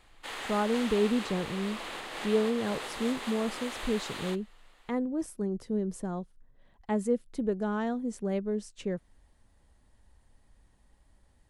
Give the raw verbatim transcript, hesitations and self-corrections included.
trotting baby gently, dealing out sweet morsels patiently, and whistling to himself, as if to beguile his labors cheerfully.